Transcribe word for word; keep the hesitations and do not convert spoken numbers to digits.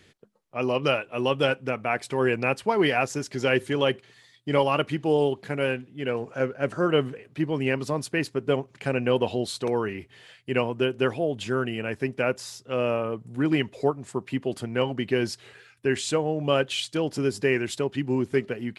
I love that. I love that, that backstory. And that's why we asked this, because I feel like, you know, a lot of people kind of, you know, have, have heard of people in the Amazon space, but don't kind of know the whole story, you know, the, their whole journey. And I think that's uh, really important for people to know, because there's so much still to this day. There's still people who think that you